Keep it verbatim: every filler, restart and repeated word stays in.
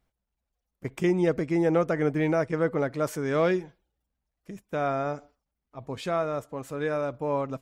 Pequeña, pequeña nota que no tiene nada que ver con la clase de hoy, que está apoyada, sponsoreada por la